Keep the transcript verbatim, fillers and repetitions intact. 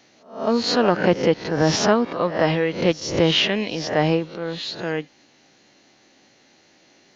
Also located to the south of the heritage station is the Heber storage.